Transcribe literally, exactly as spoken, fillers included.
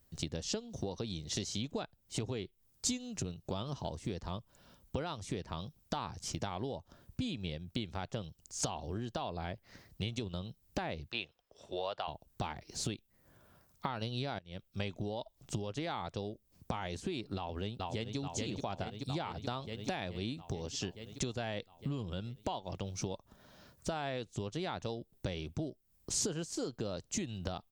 自己的生活和饮食习惯，学会精准管好血糖，不让血糖大起大落，避免并发症早日到来，您就能带病活到百岁。二零一二年，美国佐治亚州百岁老人研究计划的亚当·戴维博士就在论文报告中说，在佐治亚州北部四十四个郡的